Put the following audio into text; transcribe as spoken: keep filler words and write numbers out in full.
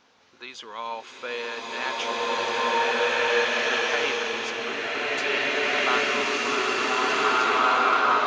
These are all fed naturally. Havens movement,